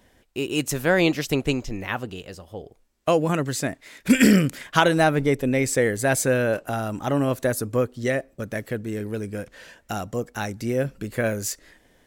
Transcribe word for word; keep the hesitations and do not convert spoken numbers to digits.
it's a very interesting thing to navigate as a whole. Oh, one hundred percent. How to Navigate the Naysayers. That's a, um, I don't know if that's a book yet, but that could be a really good uh, book idea, because